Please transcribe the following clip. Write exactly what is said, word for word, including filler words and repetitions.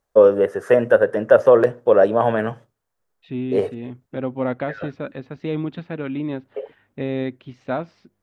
de sesenta, setenta soles, por ahí más o menos. Sí, Eh, sí, pero por acá sí, esa, esa sí hay muchas aerolíneas. Eh, quizás